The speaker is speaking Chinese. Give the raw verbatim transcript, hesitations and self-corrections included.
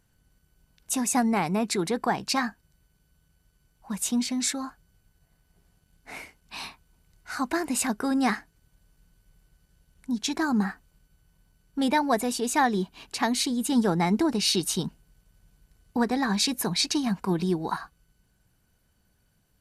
就像奶奶拄着拐杖。我轻声说：“好棒的小姑娘。你知道吗？每当我在学校里尝试一件有难度的事情，我的老师总是这样鼓励我。”